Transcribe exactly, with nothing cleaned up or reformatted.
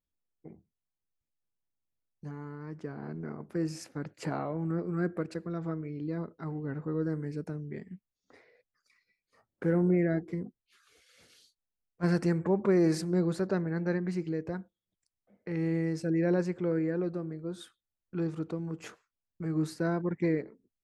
Ah, ya, no, pues parchado, uno, uno de parcha con la familia a jugar juegos de mesa también. Pero mira que pasatiempo, pues me gusta también andar en bicicleta, eh, salir a la ciclovía los domingos, lo disfruto mucho. Me gusta porque